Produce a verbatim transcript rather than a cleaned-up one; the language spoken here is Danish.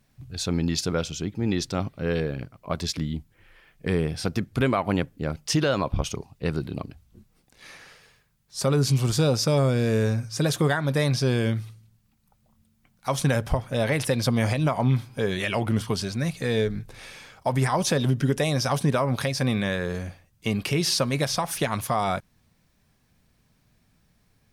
som minister versus ikke minister, øh, og deslige. Øh, så det på den baggrund, jeg, jeg tillader mig at påstå, at jeg ved lidt om det. Således introduceret, så, øh, så lad os gå i gang med dagens øh, afsnit af, af regelstaten, som jo handler om øh, ja, lovgivningsprocessen. Ikke? Øh, og vi har aftalt, at vi bygger dagens afsnit op omkring sådan en, øh, en case, som ikke er så fjern fra